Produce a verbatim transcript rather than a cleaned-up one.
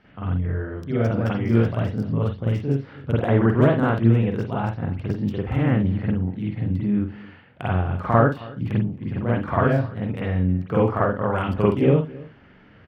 on your U S on your U S license in most places. But I regret not doing it this last time because in Japan you can you can do uh, cart, you can you can rent carts yeah. and, and go kart around Tokyo.